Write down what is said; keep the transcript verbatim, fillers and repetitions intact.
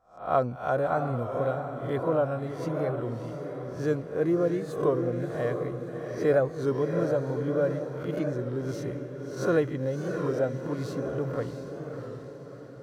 आं आरो आंनि न'खरा बेखौ लानानै जिंगायाव दंदि जों ओरैबायदि स्ट'र मोननो हायाखै जेराव जोबोद मोजां मोब्लिबारि फिटिंजों लोगोसे सोलायफिन्नायनि मोजां पलिसिबो दंफायो।